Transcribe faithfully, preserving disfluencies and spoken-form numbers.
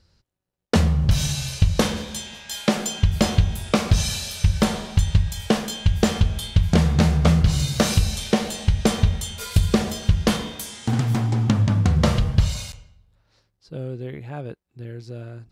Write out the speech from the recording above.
So there you have it. There's a